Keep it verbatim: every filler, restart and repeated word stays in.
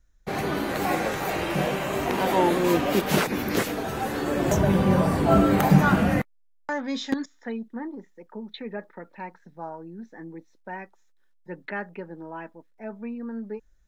Our vision statement is a culture that protects, values, and respects the God-given life of every human being.